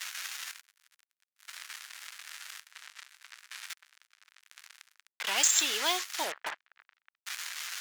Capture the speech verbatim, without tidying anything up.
Красивое фото.